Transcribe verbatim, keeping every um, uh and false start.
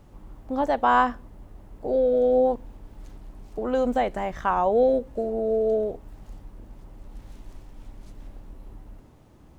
มึงเข้าใจปะกูกูลืมใส่ใจเขากู